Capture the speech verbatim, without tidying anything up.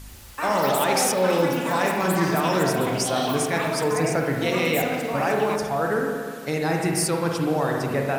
Oh, I sold five hundred dollars worth of stuff, and this guy sold six hundred. Yeah, yeah, yeah. But I worked harder, and I did so much more to get that